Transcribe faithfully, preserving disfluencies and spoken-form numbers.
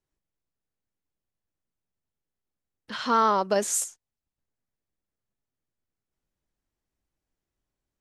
हाँ बस।